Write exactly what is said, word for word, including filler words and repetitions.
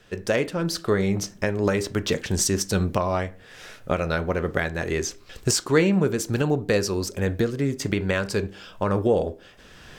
the daytime screens and laser projection system by, I don't know, whatever brand that is. The screen with its minimal bezels and ability to be mounted on a wall.